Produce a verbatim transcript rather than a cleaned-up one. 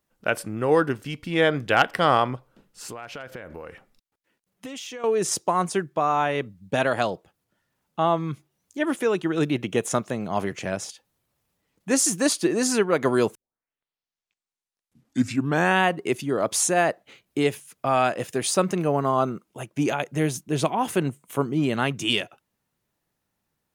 That's nordvpn.com slash iFanboy. This show is sponsored by BetterHelp. Um, you ever feel like you really need to get something off your chest? This is this this is a, like a real thing. If you're mad, if you're upset, if uh, if there's something going on, like the uh, there's there's often for me an idea